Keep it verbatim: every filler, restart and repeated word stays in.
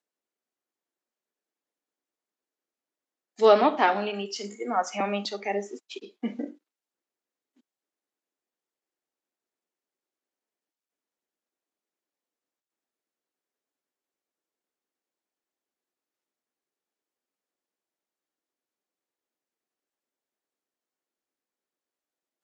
Vou anotar Um Limite Entre Nós. Realmente eu quero assistir.